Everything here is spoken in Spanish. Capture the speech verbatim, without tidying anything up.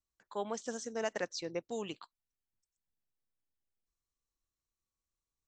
cómo estás haciendo la atracción de público.